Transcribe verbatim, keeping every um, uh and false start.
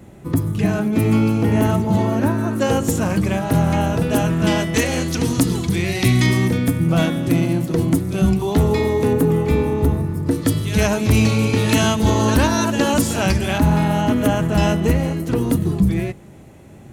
Que a minha morada sagrada tá dentro do peito, batendo um tambor. Que a minha morada sagrada tá dentro